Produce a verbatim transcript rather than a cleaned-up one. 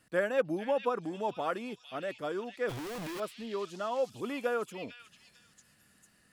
તેણે બૂમો પર બૂમો પાડી અને કહ્યું કે હું દિવસની યોજનાઓ ભૂલી ગયો છું.